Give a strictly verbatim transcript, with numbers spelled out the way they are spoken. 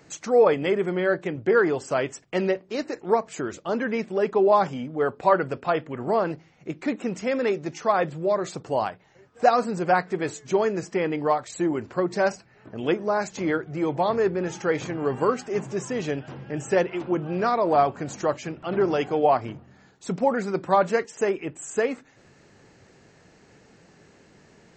destroy Native American burial sites, and that if it ruptures underneath Lake Oahe, where part of the pipe would run, it could contaminate the tribe's water supply. Thousands of activists joined the Standing Rock Sioux in protest, and late last year, the Obama administration reversed its decision and said it would not allow construction under Lake Oahe. Supporters of the project say it's safe